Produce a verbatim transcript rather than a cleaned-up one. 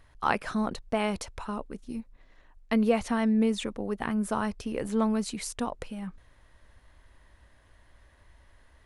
I can't bear to part with you, and yet I am miserable with anxiety as long as you stop here.